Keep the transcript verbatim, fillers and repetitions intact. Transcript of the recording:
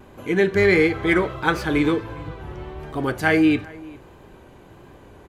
en el PvE, pero han salido, como estáis